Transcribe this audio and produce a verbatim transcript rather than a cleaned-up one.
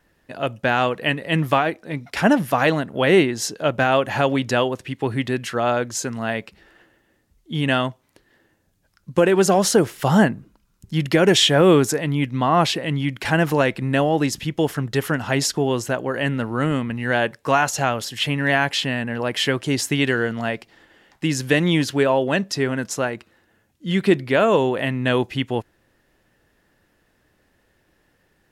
about and and vi- in kind of violent ways about how we dealt with people who did drugs and like, you know, but it was also fun. You'd go to shows and you'd mosh and you'd kind of like know all these people from different high schools that were in the room, and you're at Glass House or Chain Reaction or like Showcase Theater and like these venues we all went to. And it's like, you could go and know people.